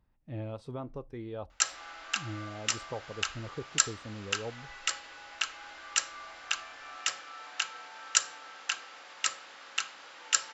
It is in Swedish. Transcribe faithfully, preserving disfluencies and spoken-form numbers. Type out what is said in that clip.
Eh, så väntat är att eh, det skapades hundrasjuttio tusen nya jobb.